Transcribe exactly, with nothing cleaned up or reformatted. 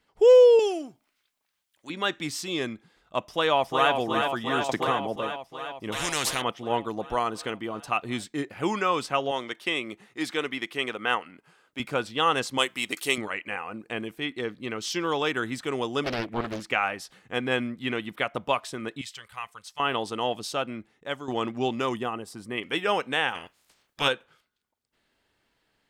Woo! We might be seeing a playoff, playoff rivalry playoff, for years playoff, to come. Although, playoff, playoff, you know, who knows how much longer LeBron is going to be on top. Who's who knows how long the king is going to be the king of the mountain, because Giannis might be the king right now. And and if, he, if you know, sooner or later he's going to eliminate one of these guys, and then, you know, you've got the Bucks in the Eastern Conference Finals, and all of a sudden everyone will know Giannis's name. They know it now, but